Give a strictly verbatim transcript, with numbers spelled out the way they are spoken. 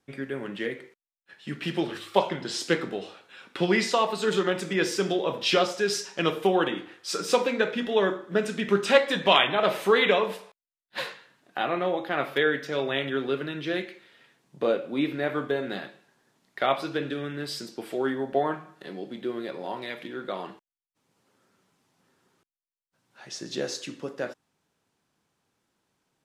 think you're doing, Jake? You people are fucking despicable. Police officers are meant to be a symbol of justice and authority. S- something that people are meant to be protected by, not afraid of. I don't know what kind of fairy tale land you're living in, Jake, but we've never been that. Cops have been doing this since before you were born, and we'll be doing it long after you're gone. I suggest you put that